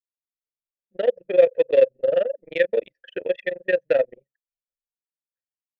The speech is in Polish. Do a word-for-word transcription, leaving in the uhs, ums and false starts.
Noc była pogodna, niebo iskrzyło się gwiazdami.